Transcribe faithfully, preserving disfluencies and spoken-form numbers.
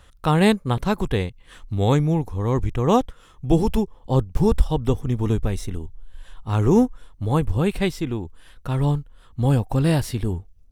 Current নাথাকোতে মই মোৰ ঘৰৰ ভিতৰত বহুতো অদ্ভুত শব্দ শুনিবলৈ পাইছিলোঁ আৰু মই ভয় খাইছিলোঁ কাৰণ মই অকলে আছিলোঁ।